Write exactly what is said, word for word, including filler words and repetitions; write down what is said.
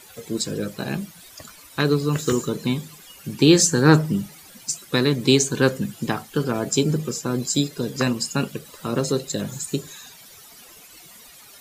पूछा जाता है। आइए दोस्तों हम शुरू करते हैं। देश रत्न, पहले देश रत्न डॉक्टर राजेंद्र प्रसाद जी का जन्म सन अठारह सौ चौरासी